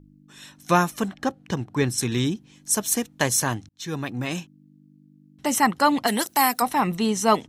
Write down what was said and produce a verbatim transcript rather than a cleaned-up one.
và phân cấp thẩm quyền xử lý, sắp xếp tài sản chưa mạnh mẽ. Tài sản công ở nước ta có phạm vi rộng